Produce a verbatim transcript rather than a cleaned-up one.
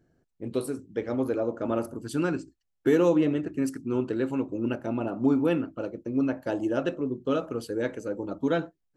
Entonces dejamos de lado cámaras profesionales. Pero obviamente tienes que tener un teléfono con una cámara muy buena para que tenga una calidad de productora, pero se vea que es algo natural.